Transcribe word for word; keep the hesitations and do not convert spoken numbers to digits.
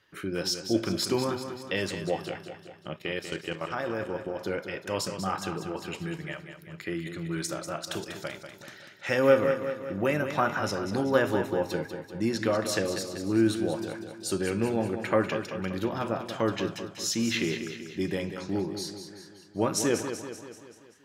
through this open stoma is water. Okay, so if you have a high level of water, it doesn't matter that water is moving out. Okay, you can lose that, that's totally fine. However, when a plant has a low level of water, these guard cells lose water, so they are no longer turgid, and when they don't have that turgid C shape, they then close. Once they have